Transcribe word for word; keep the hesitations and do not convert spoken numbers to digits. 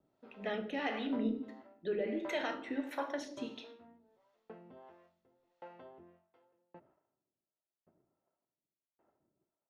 d'un cas limite de la littérature fantastique.